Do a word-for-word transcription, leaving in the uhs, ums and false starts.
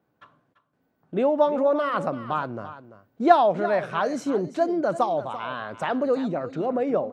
刘邦说：“那怎么办呢？要是这韩信真的造反，咱不就一点辙没有